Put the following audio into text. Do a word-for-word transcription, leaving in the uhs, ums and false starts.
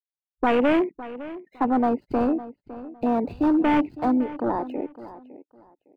Spider, have a nice day, and handbags and gadgets.